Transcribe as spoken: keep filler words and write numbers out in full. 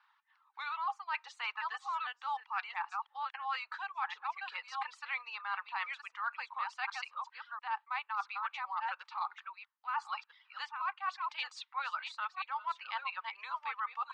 We would also like to say that this is an adult podcast, and while you could watch it with your kids, considering the amount of times we directly quote sex scenes, that might not be what you want for the talk. Lastly, this podcast contains spoilers, so if you don't want the ending of your new favorite book